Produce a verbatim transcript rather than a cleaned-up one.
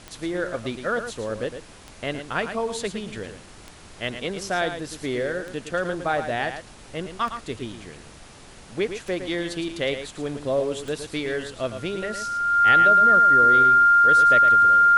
sphere of the Earth's orbit an icosahedron, and inside the sphere, determined by that, an octahedron, which figures he takes to enclose the spheres of Venus and of Mercury, respectively.